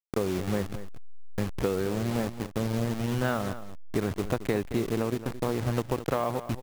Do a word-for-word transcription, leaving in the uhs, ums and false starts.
dentro de un mes, nada. Y resulta que él, él ahorita estaba viajando por trabajo y